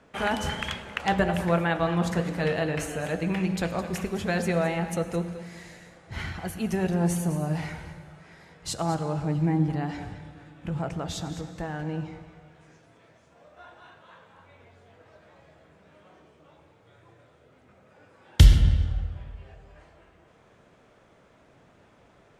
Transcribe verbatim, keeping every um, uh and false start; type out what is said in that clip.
Ebben a formában most adjuk elő először, eddig mindig csak akusztikus verzióval játszottuk. Az időről szól, és arról, hogy mennyire rohadt lassan tud telni.